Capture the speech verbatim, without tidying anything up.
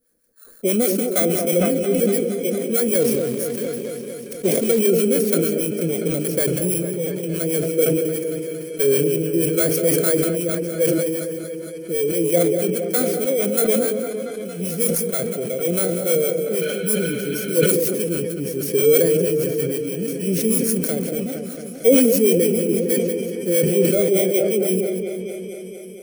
Ona onu karşılamak okula yazılır. Okula yazılırsanız eğitim okuluna, mesela din okuluna yazılır, üniversite kaydını yaptırır ve yaptırdıktan sonra onlar ona vize çıkartıyorlar. Ona okul vizesi ya da student vizesi, öğrenci vizesi dediğimiz vizeyi çıkartıyorlar. O vizeyle birlikte burada o okula